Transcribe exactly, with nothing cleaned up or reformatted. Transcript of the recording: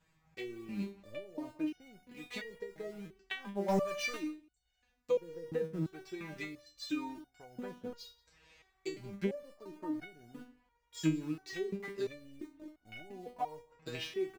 a hole off a sheep. You can't take an apple off a tree. So there's a difference between these two prohibitions. It's biblically forbidden to take the wool off the sheep